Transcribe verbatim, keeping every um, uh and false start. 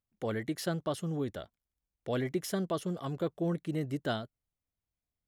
पॉलिटिक्सांत पासून वयता. पॉलिटिक्सांत पासून आमकां कोण कितें दिता